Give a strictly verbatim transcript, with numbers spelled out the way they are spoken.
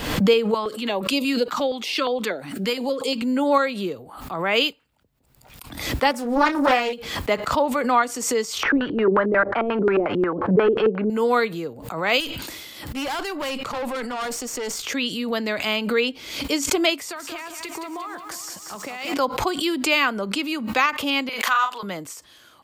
They will, you know, give you the cold shoulder. They will ignore you, all right? That's one way that covert narcissists treat you when they're angry at you. They ignore you, all right? The other way covert narcissists treat you when they're angry is to make sarcastic, sarcastic remarks, okay? okay? They'll put you down. They'll give you backhanded compliments.